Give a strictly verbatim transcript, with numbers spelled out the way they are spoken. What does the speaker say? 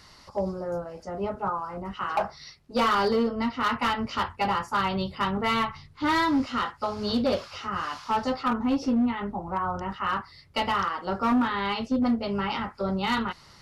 คมเลยจะเรียบร้อยนะคะอย่าลืมนะคะการขัดกระดาษทรายในครั้งแรกห้ามขัดตรงนี้เด็ดขาดเพราะจะทำให้ชิ้นงานของเรานะคะกระดาษแล้วก็ไม้ที่มันเป็นไม้อัดตัวเนี้ย